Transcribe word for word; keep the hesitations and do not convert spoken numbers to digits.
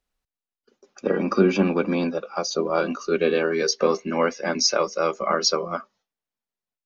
Their inclusion would mean that Azua included areas both north and south of Arzawa.